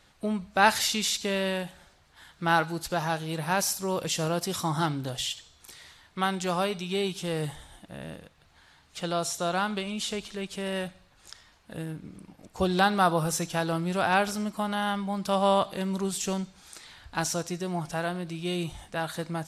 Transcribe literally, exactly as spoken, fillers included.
اون بخشیش که مربوط به حقیر هست رو اشاراتی خواهم داشت. من جاهای دیگه ای که کلاس دارم به این شکله که کلن مباحث کلامی رو عرض میکنم، منتها امروز چون اساتید محترم دیگه در خدمت